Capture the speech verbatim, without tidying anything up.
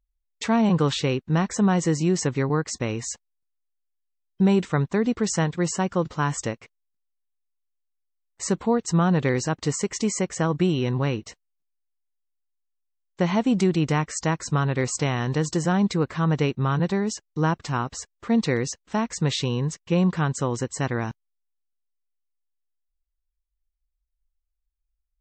Triangle shape maximizes use of your workspace. Made from thirty percent recycled plastic. Supports monitors up to sixty-six kilograms in weight. The heavy-duty D A X Stax monitor stand is designed to accommodate monitors, laptops, printers, fax machines, game consoles, et cetera.